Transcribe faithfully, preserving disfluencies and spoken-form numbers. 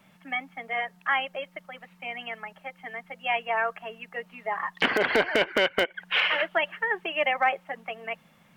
mentioned it, I basically was standing in my kitchen. I said, yeah, yeah, okay, you go do that. I was like, how is he going to write something that